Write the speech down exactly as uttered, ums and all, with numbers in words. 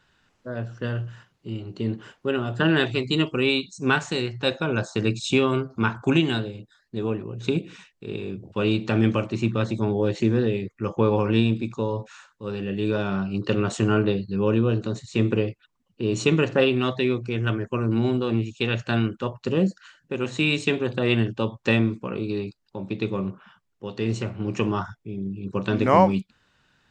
Claro, claro, eh, entiendo. Bueno, acá en Argentina por ahí más se destaca la selección masculina de, de voleibol, ¿sí? Eh, por ahí también participa, así como vos decís, de los Juegos Olímpicos o de la Liga Internacional de, de Voleibol, entonces siempre, eh, siempre está ahí, no te digo que es la mejor del mundo, ni siquiera está en el top tres, pero sí siempre está ahí en el top diez, por ahí que compite con potencias mucho más eh, importantes como No,